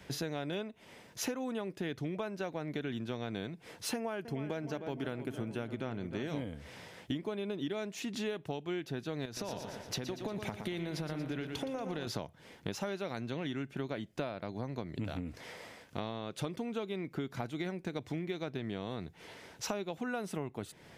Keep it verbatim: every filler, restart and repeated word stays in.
발생하는 새로운 형태의 동반자 관계를 인정하는 생활 동반자법이라는 게 존재하기도 하는데요. 네. 인권위는 이러한 취지의 법을 제정해서 제도권 밖에 있는 사람들을 통합을 해서 사회적 안정을 이룰 필요가 있다라고 한 겁니다. 어, 전통적인 그 가족의 형태가 붕괴가 되면 사회가 혼란스러울 것이다.